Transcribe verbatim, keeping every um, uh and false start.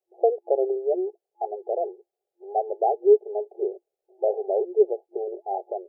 करणीयम्। अनन्तरं मम बागेज् मध्ये बहुमौल्यवस्तूनि आसन्।